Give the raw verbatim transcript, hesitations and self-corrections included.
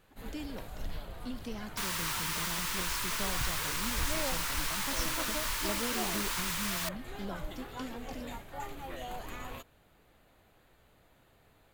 Dell'opera. Il Teatro del Temperamento ospitò già dal millenovecentonovantasette lavori di Albinoni, Lotti e altri.